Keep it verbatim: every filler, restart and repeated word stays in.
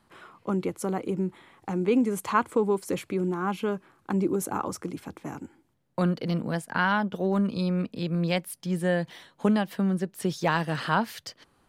Und jetzt soll er eben ähm, wegen dieses Tatvorwurfs der Spionage an die U S A ausgeliefert werden. Und in den U S A drohen ihm eben jetzt diese hundertfünfundsiebzig Jahre Haft.